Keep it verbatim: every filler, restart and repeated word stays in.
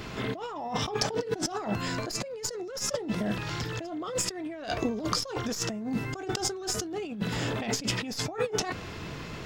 Wow, how totally bizarre. This thing isn't listed in here. There's a monster in here that looks like this thing, but it doesn't list the name. Max H P is forty, attack